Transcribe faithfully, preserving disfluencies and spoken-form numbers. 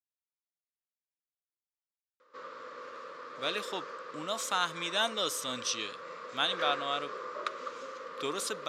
ولی خب اونا فهمیدن داستان چیه. من این برنامه رو درست